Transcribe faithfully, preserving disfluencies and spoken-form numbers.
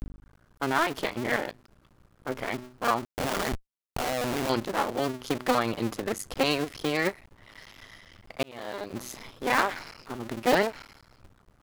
Oh, now I can't hear it. Okay, well, whatever. Uh, we won't do that. We'll keep going into this cave here. And, yeah, that'll be good.